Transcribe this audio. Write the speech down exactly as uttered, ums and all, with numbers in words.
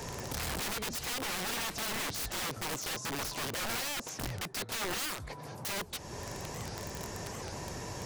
I was trying to really tell her strength on Sesame Street. And yes, it took a rock to